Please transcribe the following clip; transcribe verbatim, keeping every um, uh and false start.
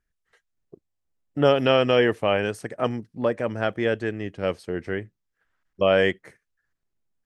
No, no, no, you're fine. It's like I'm like I'm happy I didn't need to have surgery. Like